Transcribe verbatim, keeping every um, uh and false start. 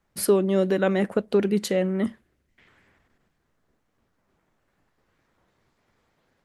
sogno della me quattordicenne.